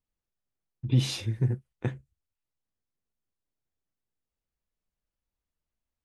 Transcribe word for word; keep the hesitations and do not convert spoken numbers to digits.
Vixe.